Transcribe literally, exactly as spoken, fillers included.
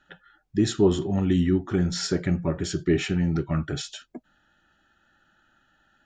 This was only Ukraine's second participation in the contest.